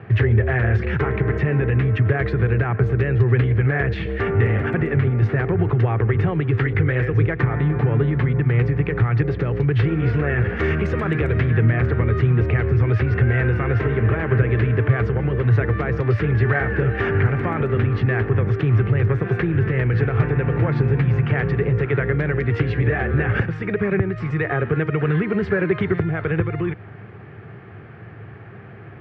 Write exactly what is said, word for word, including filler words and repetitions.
trained to ask. I can pretend that I need you back so that at opposite ends we're an even match. Damn, I didn't mean to snap, I will cooperate. Tell me your three commands. So we got caught, you call, you agreed demands. You think I conjured a spell from a genie's lamp. Hey, somebody gotta be the master on a team that's captains on the seas commanders. Honestly, I'm glad we're you lead the path, so I'm willing to sacrifice all the scenes you're after. Kinda fond of the Legion Act with all the schemes and plans. My self-esteem is damaged, and a hunter never questions an easy catch. It didn't take a documentary to teach me that. Now, I'm sticking the pattern and it's easy to add it, but never know when to leave it. It's better to keep it from happening. Inevitably.